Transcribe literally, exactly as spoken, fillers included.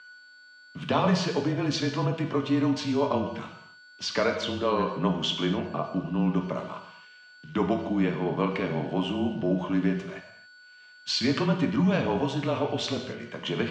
V dáli se objevily světlomety protijedoucího auta. Skaret sundal nohu z plynu a uhnul doprava. Do boku jeho velkého vozu bouchly větve. Světlomety druhého vozidla ho oslepily, takže ve